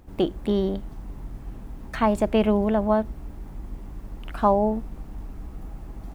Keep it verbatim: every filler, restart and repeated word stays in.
ติตีใครจะไปรู้แล้วว่าเขา